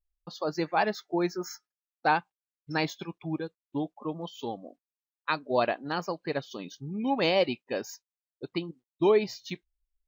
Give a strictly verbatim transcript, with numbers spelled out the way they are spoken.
posso fazer várias coisas, tá, na estrutura do cromossomo. Agora, nas alterações numéricas, eu tenho dois tipos